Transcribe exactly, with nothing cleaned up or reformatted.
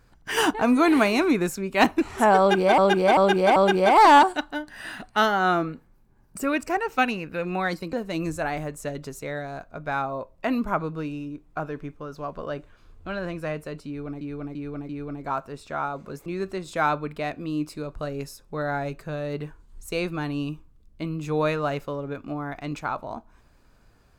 I'm going to Miami this weekend. Hell yeah, hell yeah, hell yeah, hell yeah. Um, so it's kind of funny. The more I think of the things that I had said to Sarah about, and probably other people as well, but like one of the things I had said to you when I you when I you when I you when I got this job was knew that this job would get me to a place where I could save money, enjoy life a little bit more, and travel.